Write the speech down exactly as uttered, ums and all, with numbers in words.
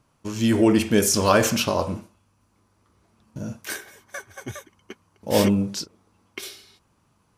wie hole ich mir jetzt einen Reifenschaden? Ja. Und